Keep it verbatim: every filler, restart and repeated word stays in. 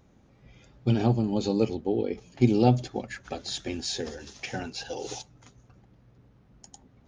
When Alvin was a little boy, he loved to watch Bud Spencer and Terence Hill.